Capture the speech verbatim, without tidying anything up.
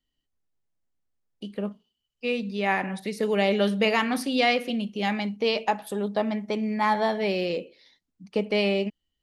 Y creo que ya no estoy segura. Y los veganos sí ya definitivamente absolutamente nada de que te